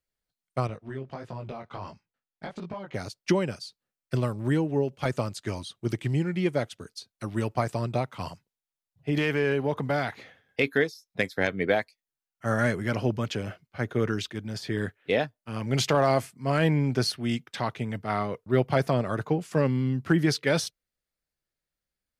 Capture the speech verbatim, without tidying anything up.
found at real python dot com. After the podcast, join us and learn real-world Python skills with a community of experts at real python dot com. Hey, David, welcome back. Hey, Chris. Thanks for having me back. All right, we got a whole bunch of PyCoders goodness here. Yeah. Uh, I'm going to start off mine this week talking about Real Python article from previous guest,